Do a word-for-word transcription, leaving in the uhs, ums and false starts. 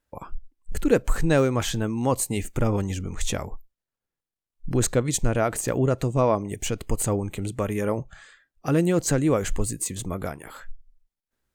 które pchnęły maszynę mocniej w prawo niż bym chciał. Błyskawiczna reakcja uratowała mnie przed pocałunkiem z barierą, ale nie ocaliła już pozycji w zmaganiach.